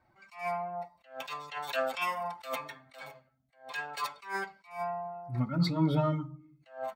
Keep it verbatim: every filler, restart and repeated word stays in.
Mal ganz langsam.